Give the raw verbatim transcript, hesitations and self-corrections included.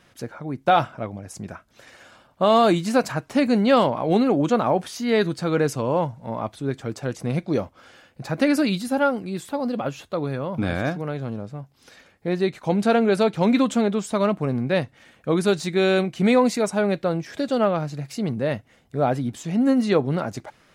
하고 있다라고 말했습니다. 어, 이 지사 자택은요, 오늘 오전 아홉 시에 도착을 해서 어, 압수수색 절차를 진행했고요. 자택에서 이 지사랑 이 수사관들이 마주쳤다고 해요. 네. 출근하기 전이라서. 이제 검찰은 그래서 경기도청에도 수사관을 보냈는데 여기서 지금 김혜경 씨가 사용했던 휴대전화가 사실 핵심인데 이거 아직 입수했는지 여부는 아직